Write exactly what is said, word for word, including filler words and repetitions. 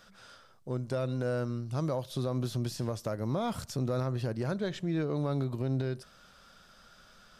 Und dann ähm, haben wir auch zusammen so ein bisschen was da gemacht. Und dann habe ich ja die Handwerksschmiede irgendwann gegründet.